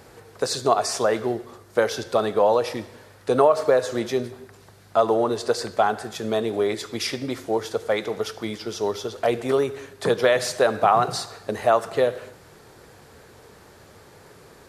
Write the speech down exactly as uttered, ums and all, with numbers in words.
This is not a Sligo versus Donegal issue. The North West region alone is disadvantaged in many ways. We shouldn't be forced to fight over squeezed resources. Ideally, to address the imbalance in healthcare,